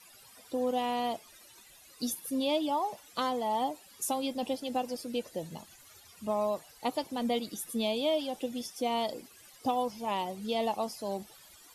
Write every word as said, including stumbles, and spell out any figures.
które istnieją, ale są jednocześnie bardzo subiektywne, bo efekt Mandeli istnieje i oczywiście to, że wiele osób